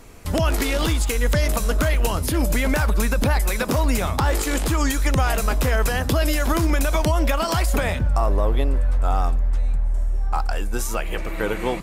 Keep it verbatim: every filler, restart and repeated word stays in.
One, be a leech, gain your fame from the great ones. Two, be a maverick, lead the pack like Napoleon. I choose two, you can ride on my caravan. Plenty of room, and number one got a lifespan. Uh, Logan, um, uh, this is like hypocritical.